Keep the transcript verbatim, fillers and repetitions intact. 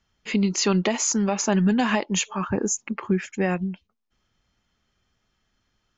Die Definition dessen, was eine Minderheitensprache ist, geprüft werden.